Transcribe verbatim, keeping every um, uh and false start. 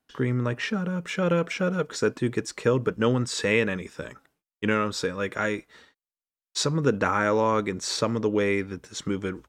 screaming like, shut up, shut up, shut up, because that dude gets killed, but no one's saying anything. You know what I'm saying? Like, I, some of the dialogue and some of the way that this movie